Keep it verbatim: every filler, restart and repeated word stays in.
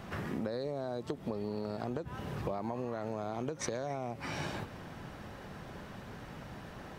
để chúc mừng anh Đức và mong rằng là anh Đức sẽ